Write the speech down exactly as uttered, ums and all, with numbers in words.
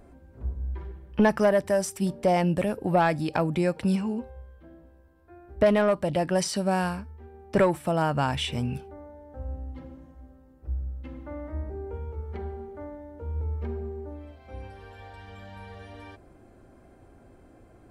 Nakladatelství Témbr uvádí audioknihu Penelope Douglasová Troufalá vášeň.